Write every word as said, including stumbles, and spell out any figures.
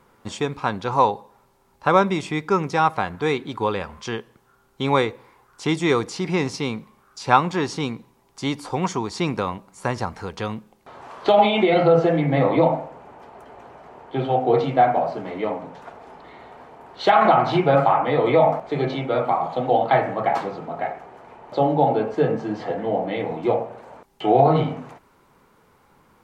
宣判之后，台湾必须更加反对一国两制，因为其具有欺骗性、强制性及从属性等三项特征。中英联合声明没有用，就是说国际担保是没用的。香港基本法没有用，这个基本法中共爱怎么改就怎么改。中共的政治承诺没有用，所以